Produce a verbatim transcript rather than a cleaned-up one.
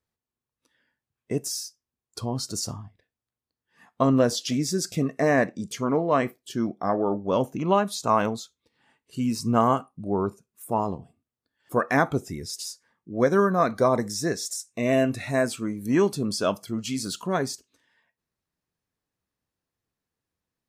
It's tossed aside. Unless Jesus can add eternal life to our wealthy lifestyles, he's not worth following. For apatheists, whether or not God exists and has revealed himself through Jesus Christ